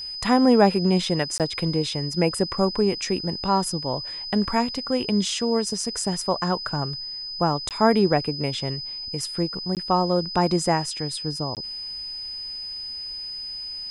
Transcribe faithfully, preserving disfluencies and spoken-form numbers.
Timely recognition of such conditions makes appropriate treatment possible and practically ensures a successful outcome, while tardy recognition is frequently followed by disastrous results.